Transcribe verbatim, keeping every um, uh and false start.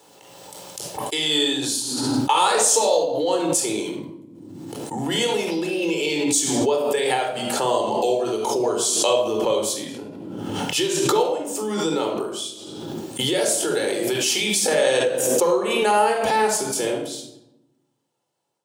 is I saw one team really lean into what they have become over the course of the postseason. Just going through the numbers, yesterday the Chiefs had thirty-nine pass attempts,